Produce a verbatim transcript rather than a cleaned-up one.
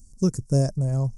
Look at that now.